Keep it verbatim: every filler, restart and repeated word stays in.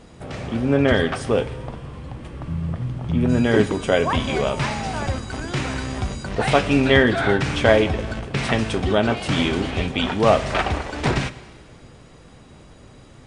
Even the nerds, look. Even the nerds will try to beat you up. The fucking nerds will try to attempt to run up to you and beat you up.